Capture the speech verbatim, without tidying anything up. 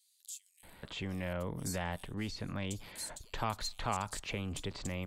Let you know that recently Talks Talk changed its name